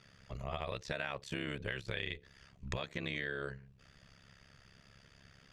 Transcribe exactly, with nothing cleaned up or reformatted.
Uh, let's head out to, there's a Buccaneer